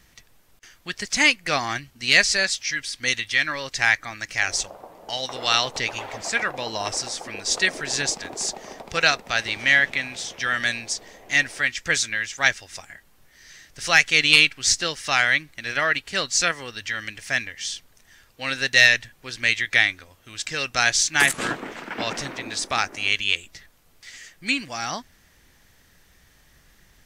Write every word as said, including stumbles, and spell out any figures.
With the tank gone, the S S troops made a general attack on the castle, all the while taking considerable losses from the stiff resistance put up by the Americans, Germans, and French prisoners' rifle fire. The Flak eighty-eight was still firing, and had already killed several of the German defenders. One of the dead was Major Gangle, who was killed by a sniper while attempting to spot the eighty-eight. Meanwhile,